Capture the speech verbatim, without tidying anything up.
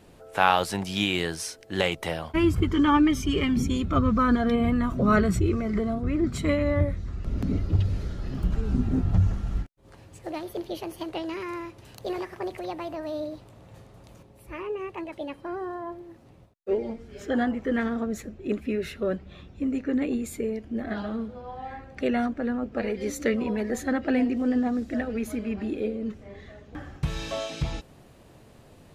thousand years later. Guys, dito na kami C M C. Pababa na rin. Nakuha lang si Imelda ng wheelchair. So guys, infusion center na. Tinulak ako ni Kuya, by the way. Sana tanggapin ako. So, nandito na nga kami sa infusion. Hindi ko naisip na ano, kailangan pala magpa-register ni Imelda. Sana pala hindi muna namin pinauwi si B B N.